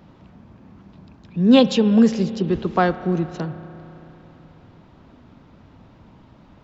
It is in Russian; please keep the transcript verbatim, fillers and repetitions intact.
Нечем мыслить тебе, тупая курица.